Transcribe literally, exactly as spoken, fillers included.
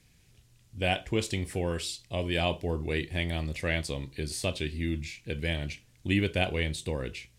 that twisting force of the outboard weight hanging on the transom is such a huge advantage. Leave it that way in storage.